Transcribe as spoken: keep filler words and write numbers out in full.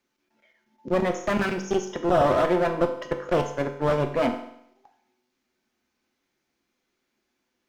When the summons ceased to blow, everyone looked to the place where the boy had been.